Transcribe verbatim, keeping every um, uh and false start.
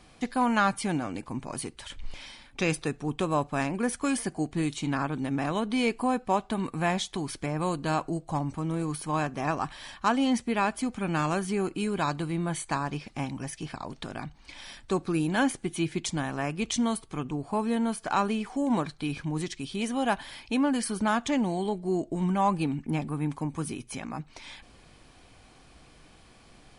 kao nacionalni kompozitor. Često je putovao po Engleskoj sakupljajući narodne melodije koje potom vešto uspevao da ukomponuje u svoja dela, ali je inspiraciju pronalazio i u radovima starih engleskih autora. Toplina, specifična elegičnost, produhovljenost, ali i humor tih muzičkih izvora imali su značajnu ulogu u mnogim njegovim kompozicijama.